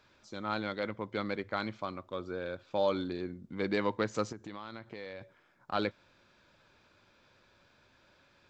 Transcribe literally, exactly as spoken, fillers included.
magari un po' più americani fanno cose folli. Vedevo questa settimana che alle